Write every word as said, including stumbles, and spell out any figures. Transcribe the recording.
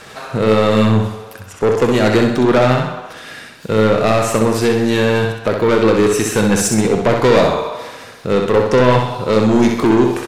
Sportovní agentura a samozřejmě takovéhle věci se nesmí opakovat. Proto můj klub